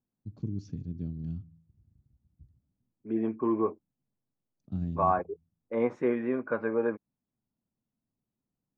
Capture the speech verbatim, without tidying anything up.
Kurgu seyrediyorum ya. Bilim kurgu. Aynen. Vay. En sevdiğim kategori.